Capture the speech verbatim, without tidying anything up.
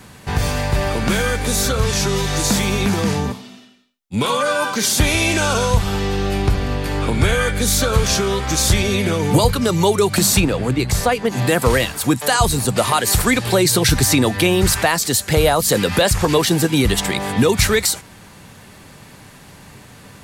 American Social Casino. Moto Casino. American Social Casino. Welcome to Moto Casino, where the excitement never ends, with thousands of the hottest free-to-play social casino games, fastest payouts, and the best promotions in the industry. No tricks,